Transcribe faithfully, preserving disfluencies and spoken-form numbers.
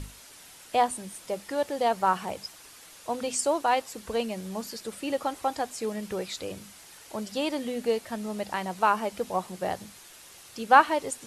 Erstens, der Gürtel der Wahrheit. Um dich so weit zu bringen, musstest du viele Konfrontationen durchstehen. Und jede Lüge kann nur mit einer Wahrheit gebrochen werden. Die Wahrheit ist